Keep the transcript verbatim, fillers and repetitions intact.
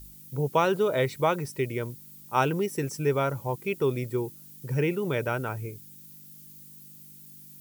भोपाल जो ऐशबाग स्टेडियम आलमी सिलसिलेवार हॉकी टोली जो घरेलू मैदानु आहे।